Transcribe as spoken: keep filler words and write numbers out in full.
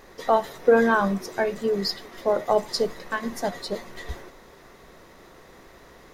Of pronouns are used for object and subject.